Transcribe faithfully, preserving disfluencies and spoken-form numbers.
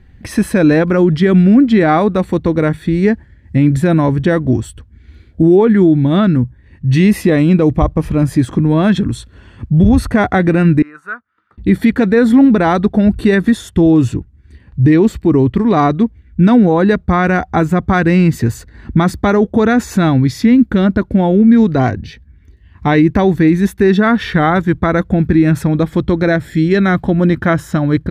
que se celebra o Dia Mundial da Fotografia em dezenove de agosto. O olho humano, disse ainda o Papa Francisco no Ângelus, busca a grandeza e fica deslumbrado com o que é vistoso. Deus, por outro lado, não olha para as aparências, mas para o coração e se encanta com a humildade. Aí talvez esteja a chave para a compreensão da fotografia na comunicação eclesiástica.